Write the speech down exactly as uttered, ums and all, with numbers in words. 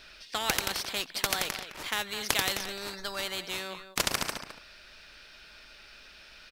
thought it must take to like have these guys move the way they do.